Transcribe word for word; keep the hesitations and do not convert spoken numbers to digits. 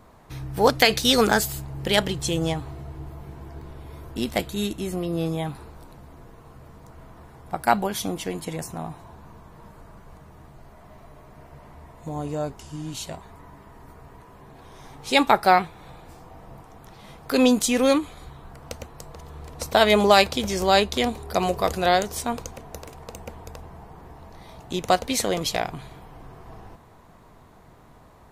Вот такие у нас приобретения. И такие изменения. Пока больше ничего интересного. Моя кися. Всем пока. Комментируем. Ставим лайки, дизлайки. Кому как нравится. И подписываемся.